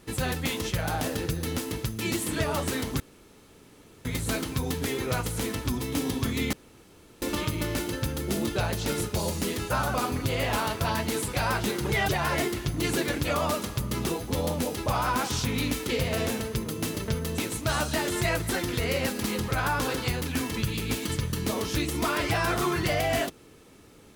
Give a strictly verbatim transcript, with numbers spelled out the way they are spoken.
За печаль и слезы высохнут и расцветут улыбки. Удача вспомнит обо мне, она не скажет мне дай, не завернет другому по ошибке. Тесна для сердца клетки, права нет любить, но жизнь моя рулет.